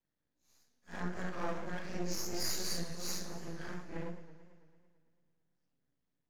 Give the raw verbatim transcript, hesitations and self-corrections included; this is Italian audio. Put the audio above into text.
Tanta corda che egli stesso se ne fosse fatto il campione.